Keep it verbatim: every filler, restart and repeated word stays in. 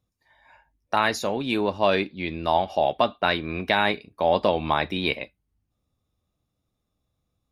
大嫂要去元朗河北第五街嗰度買啲嘢